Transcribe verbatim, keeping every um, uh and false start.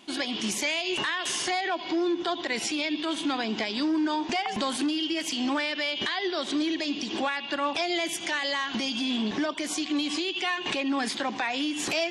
veintiséis a cero punto trescientos noventa y uno desde dos mil diecinueve al dos mil veinticuatro en la escala de Gini, lo que significa que nuestro país es